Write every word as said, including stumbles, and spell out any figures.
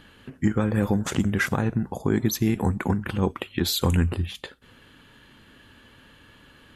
Überall herumfliegende Schwalben, ruhige See und unglaubliches Sonnenlicht.